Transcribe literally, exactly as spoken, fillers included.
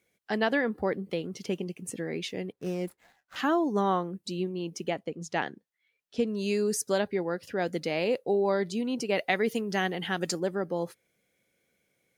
Another important thing to take into consideration is how long do you need to get things done? Can you split up your work throughout the day, or do you need to get everything done and have a deliverable